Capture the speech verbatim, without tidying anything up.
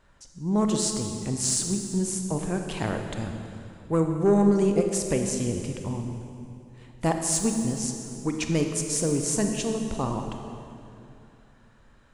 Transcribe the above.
Modesty and sweetness of her character were warmly expatiated on. That sweetness which makes so essential a part